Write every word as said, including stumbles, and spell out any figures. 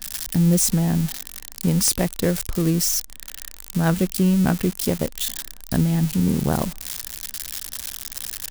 And this man, the inspector of police, Mavriky Mavrikyevich, a man he knew well.